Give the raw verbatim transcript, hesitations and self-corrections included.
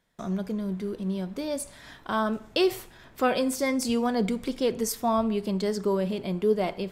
I'm not going to do any of this. Um, if, for instance, you want to duplicate this form, you can just go ahead and do that. If